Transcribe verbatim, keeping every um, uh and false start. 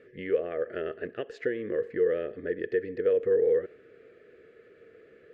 you are uh, an upstream, or if you're a, maybe a Debian developer or